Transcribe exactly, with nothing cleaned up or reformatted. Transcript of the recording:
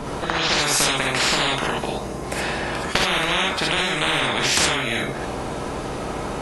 This is something comparable. What I'd like to do now is show you